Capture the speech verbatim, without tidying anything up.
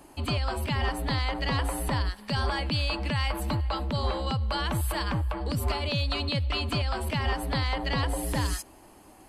Дело скоростная трасса, в голове играет звук помпового баса. Ускорению нет предела, скоростная трасса.